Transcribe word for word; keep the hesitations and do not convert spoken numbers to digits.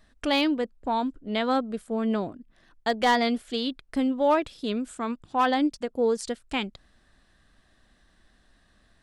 claimed with pomp never before known. A gallant fleet convoyed him from Holland to the coast of Kent.